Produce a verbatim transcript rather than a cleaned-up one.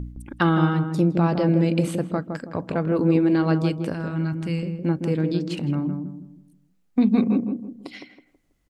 A tím pádem my i se pak opravdu umíme naladit na ty, na ty rodiče. No.